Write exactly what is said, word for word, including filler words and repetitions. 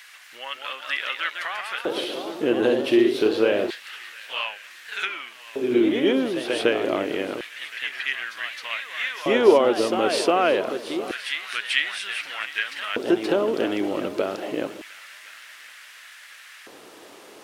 One of the other prophets. And then Jesus asked, well, who do you say I am? And Peter replied, you are the Messiah. But Jesus warned them not to tell anyone about him.